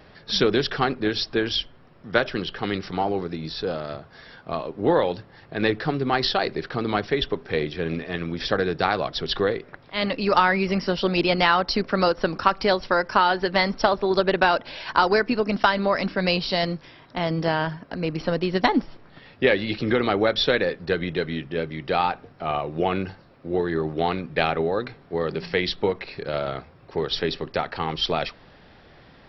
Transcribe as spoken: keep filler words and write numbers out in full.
So there's con there's there's veterans coming from all over these uh, uh, world, and they've come to my site. They've come to my Facebook page, and and we've started a dialogue. So it's great. And you are using social media now to promote some Cocktails for a Cause events. Tell us a little bit about uh, where people can find more information and uh, maybe some of these events. Yeah, you can go to my website at w w w dot one warrior one dot org or the Facebook, uh, of course, facebook dot com slash